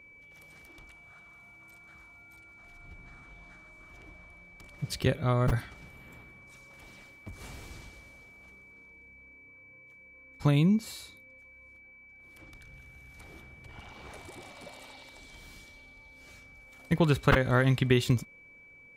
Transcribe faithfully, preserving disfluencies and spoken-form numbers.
Let's get our planes. I think we'll just play our incubation